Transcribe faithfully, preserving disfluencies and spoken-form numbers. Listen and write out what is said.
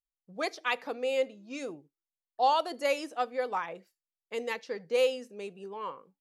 which I command you all the days of your life, and that your days may be long.